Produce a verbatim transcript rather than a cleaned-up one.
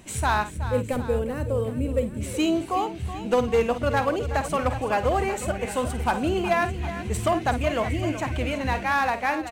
el campeonato dos mil veinticinco, donde los protagonistas son los jugadores, son sus familias, son también los hinchas que vienen acá a la cancha.